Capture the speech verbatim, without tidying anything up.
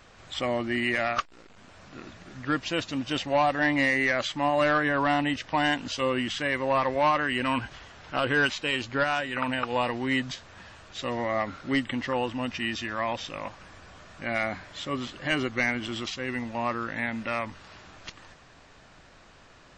So the, uh, the drip system is just watering a, a small area around each plant, and so you save a lot of water. You don't, out here it stays dry, you don't have a lot of weeds, so uh, weed control is much easier also. Uh, so this has advantages of saving water and um,